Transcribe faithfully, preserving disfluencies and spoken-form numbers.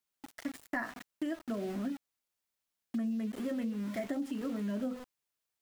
khách sạn, xiếc đồ ấy. Mình mình tự nhiên mình cái tâm trí của mình nó được